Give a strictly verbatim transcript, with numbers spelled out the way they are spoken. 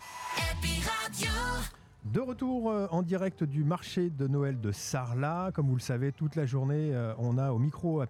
De retour en direct du marché de Noël de Sarlat. Comme vous le savez, toute la journée, on a au micro